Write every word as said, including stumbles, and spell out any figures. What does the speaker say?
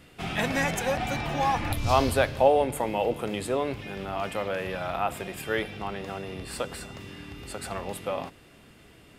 And that's it for Quokka. I'm Zach Pole, I'm from uh, Auckland, New Zealand, and uh, I drive a uh, R thirty-three nineteen ninety-six, six hundred horsepower.